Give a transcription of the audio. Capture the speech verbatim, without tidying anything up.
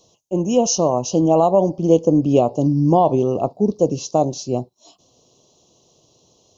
En dir açò assenyalava un pillet enviat en mòbil a curta distància.